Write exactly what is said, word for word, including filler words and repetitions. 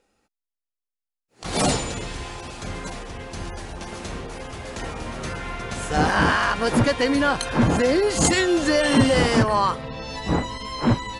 さあぶつけてみな全身全霊を。